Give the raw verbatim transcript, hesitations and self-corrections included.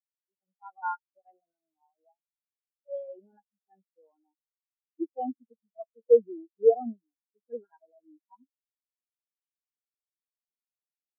cantava Fiorella Mannoia eh, in una sua canzone. Tu pensi che sia proprio così, l'ironia può salvare la vita?